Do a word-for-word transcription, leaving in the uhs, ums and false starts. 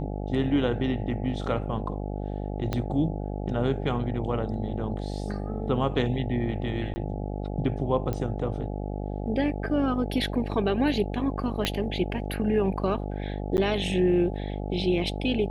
J'ai lu la B D du début jusqu'à la fin encore. Et du coup, je n'avais plus envie de voir l'anime. Donc, ça m'a permis de, de, de pouvoir patienter en fait. D'accord, ok, je comprends. Bah moi, j'ai pas encore, je t'avoue que j'ai pas tout lu encore. Là, je j'ai acheté les